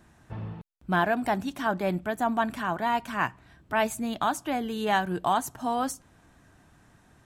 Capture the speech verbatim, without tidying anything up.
มาเริ่มกันที่ข่าวเด่นประจำวันข่าวแรกค่ะไปรษณีย์ออสเตรเลียหรือ Auspost